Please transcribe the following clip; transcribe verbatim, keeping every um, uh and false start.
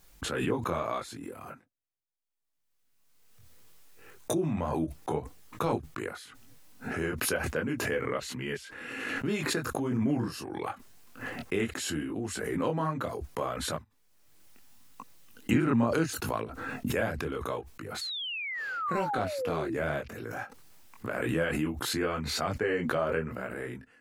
joka asiaan. Kummaukko, kauppias. Höpsähtänyt herrasmies, viikset kuin mursulla. Eksyy usein omaan kauppaansa. Irma Östval, jäätelökauppias. Rakastaa jäätelöä. Värjää hiuksiaan sateenkaaren värein.